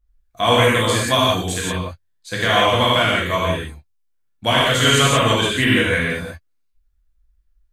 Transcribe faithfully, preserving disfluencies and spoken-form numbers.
Aurinkolasit vahvuuksilla sekä alkava pälvikalju. Vaikka syön satavuotispillereitä.